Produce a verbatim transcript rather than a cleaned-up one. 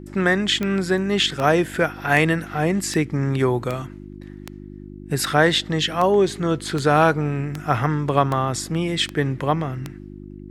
Menschen sind nicht reif für einen einzigen Yoga. Es reicht nicht aus, nur zu sagen, Aham Brahmasmi, ich bin Brahman.